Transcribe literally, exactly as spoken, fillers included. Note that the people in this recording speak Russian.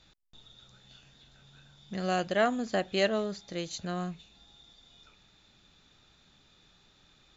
мелодрама за первого встречного